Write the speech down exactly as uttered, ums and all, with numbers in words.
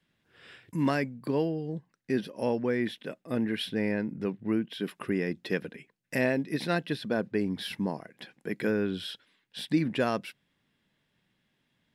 My goal is always to understand the roots of creativity. And it's not just about being smart, because Steve Jobs